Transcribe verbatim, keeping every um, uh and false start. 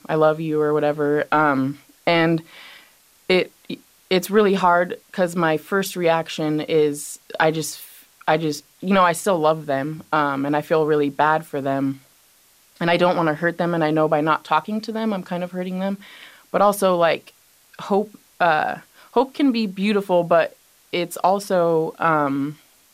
I love you or whatever. Um, and it it's really hard because my first reaction is I just, I just, you know, I still love them um, and I feel really bad for them. And I don't want to hurt them. And I know by not talking to them, I'm kind of hurting them. But also, like, hope, uh, hope can be beautiful, but it's also... Um,